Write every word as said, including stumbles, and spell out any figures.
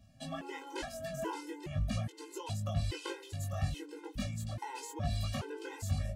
My neck resting, stop your damn questions. All stop the questions, flash your middle face with ass sweat. I got the best sweat.